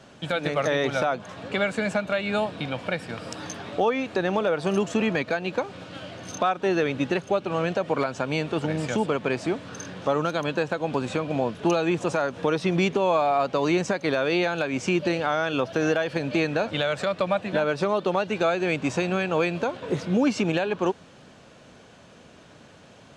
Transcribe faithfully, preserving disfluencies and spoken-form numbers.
Filtrante particular. Exacto. ¿Qué versiones han traído y los precios? Hoy tenemos la versión Luxury mecánica, parte de veintitrés mil cuatrocientos noventa por lanzamiento, es un súper precio para una camioneta de esta composición como tú la has visto. O sea, por eso invito a, a tu audiencia que la vean, la visiten, hagan los test drive en tiendas. ¿Y la versión automática? La versión automática va de veintiséis mil novecientos noventa, es muy similar al producto.